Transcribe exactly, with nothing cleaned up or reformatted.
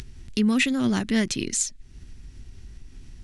Emotional liabilities.